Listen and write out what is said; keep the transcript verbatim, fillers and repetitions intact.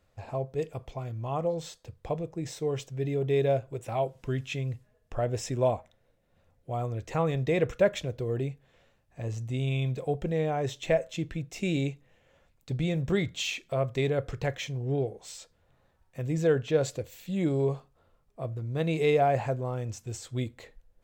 to help it apply models to publicly sourced video data without breaching privacy law, while an Italian data protection authority has deemed OpenAI's ChatGPT to be in breach of data protection rules. And these are just a few of the many A I headlines this week.